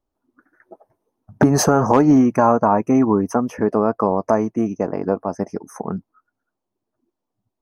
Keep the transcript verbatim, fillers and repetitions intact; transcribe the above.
變相可以較大機會爭取到一個低啲嘅利率或者條款